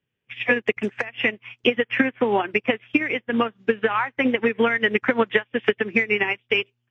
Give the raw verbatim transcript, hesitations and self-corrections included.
sure that the confession is a truthful one, because here is the most bizarre thing that we've learned in the criminal justice system here in the United States.